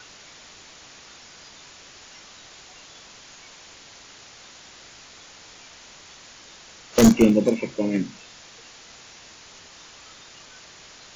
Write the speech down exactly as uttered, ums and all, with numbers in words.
Entiendo perfectamente.